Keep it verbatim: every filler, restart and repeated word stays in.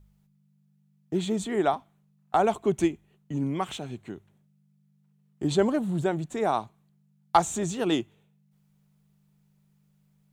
Et Jésus est là, à leur côté, il marche avec eux. Et j'aimerais vous inviter à, à saisir les,